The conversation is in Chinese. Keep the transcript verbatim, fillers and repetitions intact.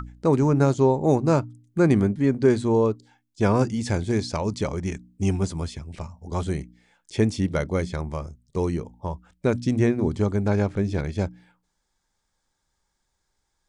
那我就问他说，哦，那那你们面对说想要遗产税少缴一点，你有没有什么想法？我告诉你，千奇百怪想法都有、哦、那今天我就要跟大家分享一下